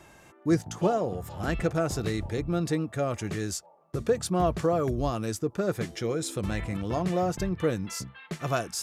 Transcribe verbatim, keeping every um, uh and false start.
With twelve high-capacity pigment ink cartridges, the Pixma Pro one is the perfect choice for making long-lasting prints of outstanding